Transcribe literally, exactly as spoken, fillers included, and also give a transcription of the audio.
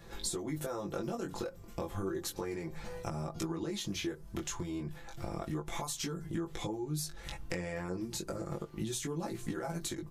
So we found another clip of her explaining uh, the relationship between uh, your posture, your pose, and uh, just your life, your attitude.